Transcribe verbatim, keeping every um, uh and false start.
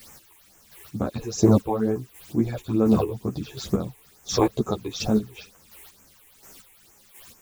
But as a Singaporean, we have to learn our local dishes well, so I took up this challenge.